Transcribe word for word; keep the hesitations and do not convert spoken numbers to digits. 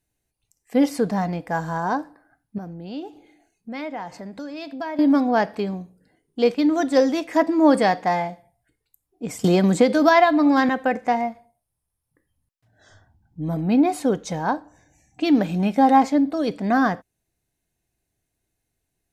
फिर सुधा ने कहा, मम्मी मैं राशन तो एक बार ही मंगवाती हूँ, लेकिन वो जल्दी ख़त्म हो जाता है, इसलिए मुझे दोबारा मंगवाना पड़ता है। मम्मी ने सोचा कि महीने का राशन तो इतना आता